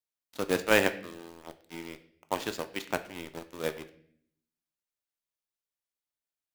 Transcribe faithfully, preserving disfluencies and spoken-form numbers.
So that's why you have to be cautious of which country you go to every